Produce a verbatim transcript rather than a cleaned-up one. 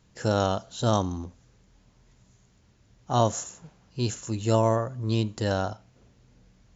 some of if you need uh,